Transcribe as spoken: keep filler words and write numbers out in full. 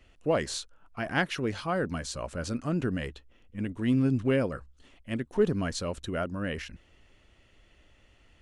Twice, I actually hired myself as an undermate in a Greenland whaler and acquitted myself to admiration.